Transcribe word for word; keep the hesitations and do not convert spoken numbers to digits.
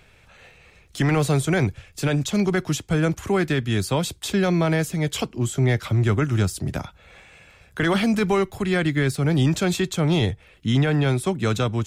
김인호 선수는 지난 천구백구십팔 년 프로에 데뷔해서 십칠 년 만에 생애 첫 우승의 감격을 누렸습니다. 그리고 핸드볼 코리아 리그에서는 인천시청이 이 년 연속 여자부